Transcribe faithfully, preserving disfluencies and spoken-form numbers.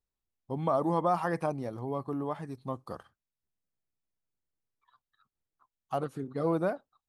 هم قروها بقى حاجة تانية، اللي هو كل واحد يتنكر. عارف الجو ده؟